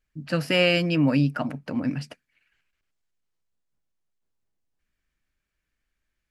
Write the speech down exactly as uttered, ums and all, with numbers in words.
女性にもいいかもって思いました。